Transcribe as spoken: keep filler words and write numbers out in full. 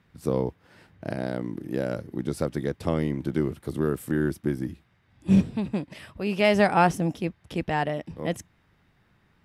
So, um, yeah, we just have to get time to do it because we're fierce busy. Well, you guys are awesome. Keep keep at it. Oh. It's